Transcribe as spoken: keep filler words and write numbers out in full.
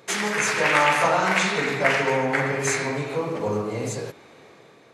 Che si chiama Falangi, dedicato a un carissimo amico bolognese.